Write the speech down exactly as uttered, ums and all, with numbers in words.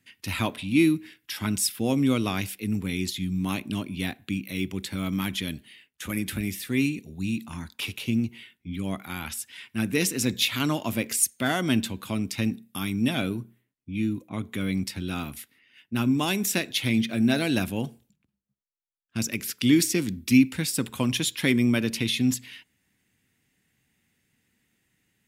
to help you transform your life in ways you might not yet be able to imagine. twenty twenty-three, we are kicking your ass. Now, this is a channel of experimental content I know you are going to love. Now, Mindset Change Another Level has exclusive deeper subconscious training meditations